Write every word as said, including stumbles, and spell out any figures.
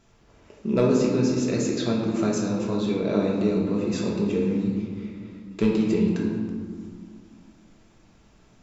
Number sequence is S six one two five seven four zero L and date of birth is fourteen January twenty twenty-two.